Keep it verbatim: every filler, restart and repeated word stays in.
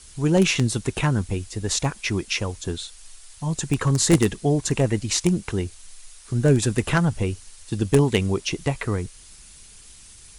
relations of the canopy to the statue it shelters are to be considered altogether distinctly from those of the canopy to the building which it decorates.